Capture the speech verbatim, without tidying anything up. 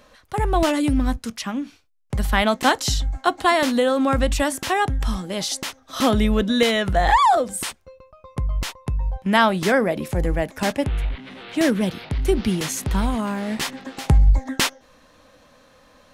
para mawala yung mga tutsang. The final touch? Apply a little more vitreous para polished. Hollywood levels! Now you're ready for the red carpet. You're ready to be a star.